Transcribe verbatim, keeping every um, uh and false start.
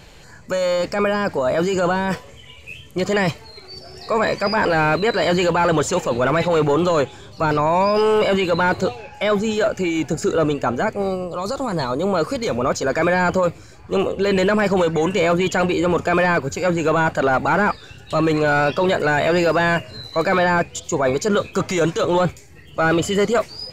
Về camera của L G G ba như thế này. Có phải các bạn là biết là L G G ba là một siêu phẩm của năm hai không một bốn rồi. Và nó L G G ba thực, L G thì thực sự là mình cảm giác nó rất hoàn hảo, nhưng mà khuyết điểm của nó chỉ là camera thôi. Nhưng mà lên đến năm hai không một bốn thì L G trang bị cho một camera của chiếc L G G ba thật là bá đạo. Và mình uh, công nhận là L G G ba có camera chụp ảnh với chất lượng cực kỳ ấn tượng luôn. Và mình xin giới thiệu